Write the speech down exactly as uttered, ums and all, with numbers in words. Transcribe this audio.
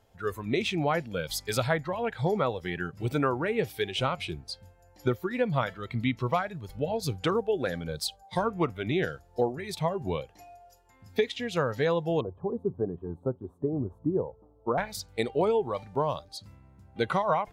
Drove from Nationwide Lifts is a hydraulic home elevator with an array of finish options. The Freedom Hydra can be provided with walls of durable laminates, hardwood veneer, or raised hardwood. Fixtures are available in a choice of finishes such as stainless steel, brass, and oil-rubbed bronze. The car operates